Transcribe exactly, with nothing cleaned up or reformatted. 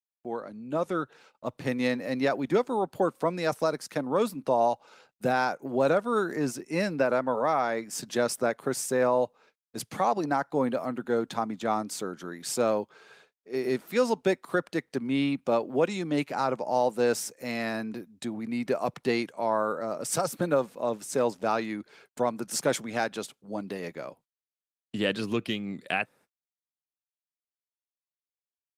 for another opinion. And yet we do have a report from the Athletics' Ken Rosenthal that whatever is in that M R I suggests that Chris Sale is probably not going to undergo Tommy John surgery. So it feels a bit cryptic to me, but what do you make out of all this? And do we need to update our uh, assessment of, of Sale's value from the discussion we had just one day ago? Yeah, just looking at